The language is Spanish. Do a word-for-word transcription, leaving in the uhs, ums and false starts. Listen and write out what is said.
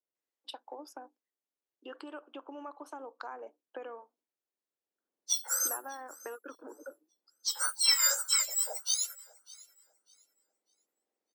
muchas cosas. Yo quiero, yo como más cosas locales, pero nada de otro mundo.